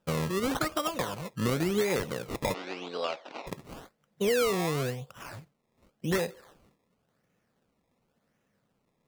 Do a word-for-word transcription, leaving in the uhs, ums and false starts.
ノルウェーの。おー。で、